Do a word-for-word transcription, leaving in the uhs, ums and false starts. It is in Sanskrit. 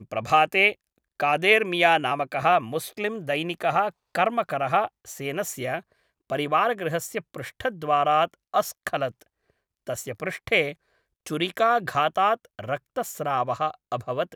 प्रभाते, कादेर् मिया नामकः मुस्लिम् दैनिकः कर्मकरः सेनस्य परिवारगृहस्य पृष्ठद्वारात् अस्खलत्, तस्य पृष्ठे छुरिकाघातात् रक्तस्रावः अभवत्।